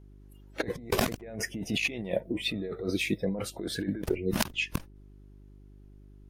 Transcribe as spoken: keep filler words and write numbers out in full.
Какие океанские течения усилия по защите морской среды даже не течат.